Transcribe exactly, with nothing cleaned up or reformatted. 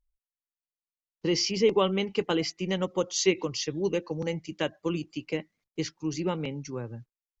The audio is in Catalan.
Precisa igualment que Palestina no pot ser concebuda com una entitat política exclusivament jueva.